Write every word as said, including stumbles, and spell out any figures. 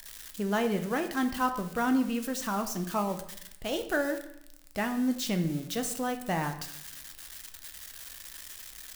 He lighted right on top of Brownie Beaver's house and called, "Paper!" down the chimney, just like that.